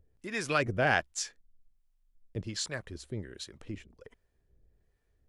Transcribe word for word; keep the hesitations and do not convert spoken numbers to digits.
It is like that." And he snapped his fingers impatiently.